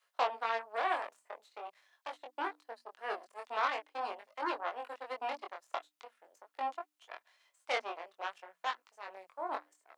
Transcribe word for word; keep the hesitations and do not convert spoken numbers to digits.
On my word, said she, I should not have supposed that my opinion of anyone could have admitted of such difference of conjecture. Steady and matter-of-fact as I may call myself,